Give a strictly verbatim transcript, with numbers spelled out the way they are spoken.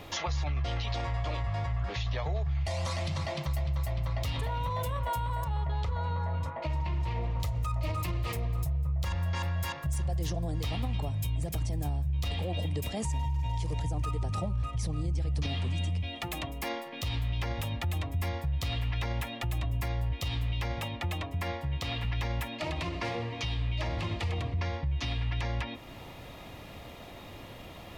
soixante-dix titres, dont Le Figaro. C'est pas des journaux indépendants, quoi. Ils appartiennent à des gros groupes de presse qui représentent des patrons qui sont liés directement aux politiques.